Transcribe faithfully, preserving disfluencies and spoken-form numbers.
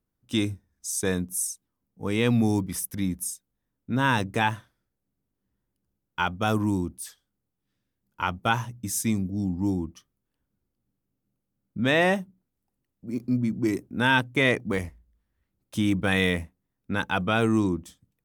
nke Saint Onyemobi Street na-aga Aba Road, Aba Isingwu Road. Mee mgbigbe n'aka ekpe ka ịbanye na Aba Road